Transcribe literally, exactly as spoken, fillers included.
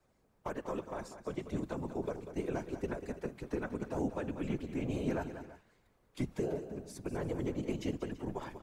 pada tahun lepas. Objektif utama program kita ialah kita nak kita, kita nak beritahu pada belia kita ini ialah kita sebenarnya menjadi ejen pada perubahan.